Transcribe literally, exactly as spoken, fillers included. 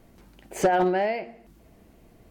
צמא